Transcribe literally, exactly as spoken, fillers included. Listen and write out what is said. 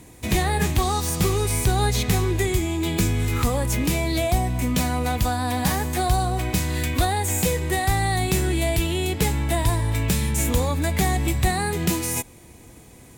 Карпов с кусочком дыни, хоть мне лет и маловато, восседаю я, ребята, словно капитан.